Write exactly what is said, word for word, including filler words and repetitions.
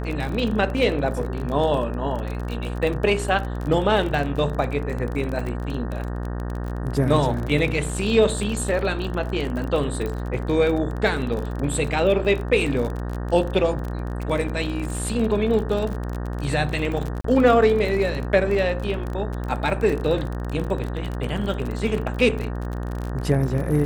en la misma tienda, porque no, no, en esta empresa no mandan dos paquetes de tiendas distintas. Ya, no, ya. Tiene que sí o sí ser la misma tienda. Entonces estuve buscando un secador de pelo, otro cuarenta y cinco minutos, y ya tenemos una hora y media de pérdida de tiempo, aparte de todo el tiempo que estoy esperando a que me llegue el paquete. Ya, ya. Eh,